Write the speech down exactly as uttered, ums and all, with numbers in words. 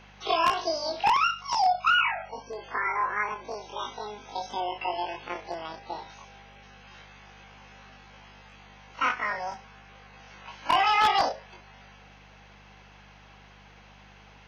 If you follow all of these lessons, it should look a little something like this. Tap on me. Wait, wait, wait, wait!